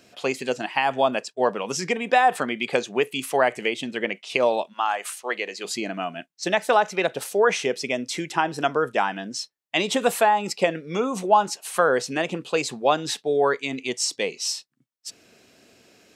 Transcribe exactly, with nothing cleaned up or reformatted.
place that doesn't have one that's orbital. This is going to be bad for me because with the four activations, they're going to kill my frigate, as you'll see in a moment. So next I'll activate up to four ships, again, two times the number of diamonds. And each of the Fangs can move once first, and then it can place one spore in its space.